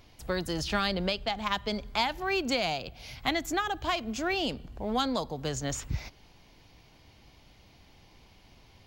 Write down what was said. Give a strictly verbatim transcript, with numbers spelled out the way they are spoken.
Experts is trying to make that happen every day, and it's not a pipe dream for one local business.